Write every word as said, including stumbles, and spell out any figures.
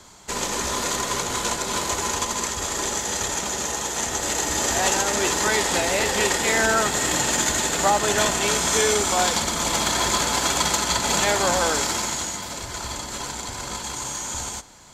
And I always break the edges here. Probably don't need to, but it never hurts.